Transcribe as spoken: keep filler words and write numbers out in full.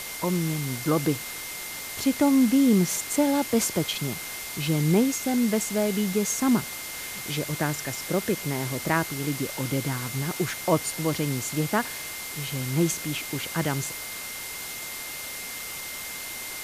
o mění zloby. Přitom vím zcela bezpečně, že nejsem ve své bídě sama, že otázka spropitného trápí lidi odedávna, už od stvoření světa, že nejspíš už Adam